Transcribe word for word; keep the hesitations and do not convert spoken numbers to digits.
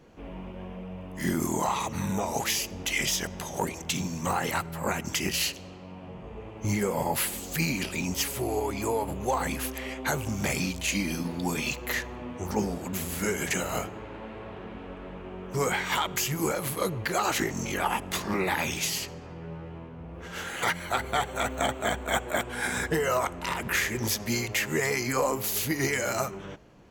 You are most disappointing, my apprentice. Your feelings for your wife have made you weak, Lord Vader. Perhaps you have forgotten your place. Your actions betray your fear.